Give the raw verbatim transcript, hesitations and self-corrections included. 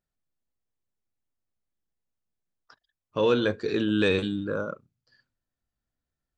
هقول لك ال... ال...